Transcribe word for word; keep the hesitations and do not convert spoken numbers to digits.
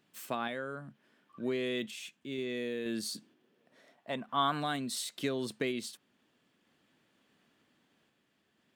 Fire, which is an online skills-based